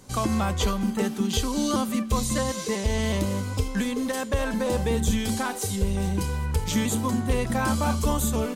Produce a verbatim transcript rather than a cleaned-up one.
Comme macho, t'es toujours envie posséder l'une des belles bébés du quartier. Juste pour me capable de consoler.